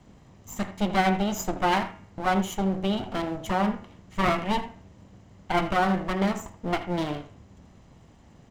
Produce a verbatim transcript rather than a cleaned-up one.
Satyadadi Subha, Wan Shumbi, and John Frederick are all winners McNeil.